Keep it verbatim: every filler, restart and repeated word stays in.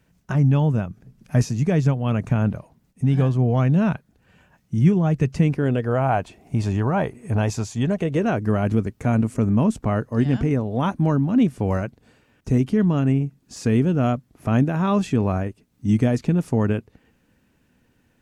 I know them. I said, you guys don't want a condo. And he goes, well, why not? You like to tinker in the garage. He says, you're right. And I said, so you're not going to get a garage with a condo for the most part, or you're yeah. going to pay a lot more money for it. Take your money, save it up, find the house you like. You guys can afford it.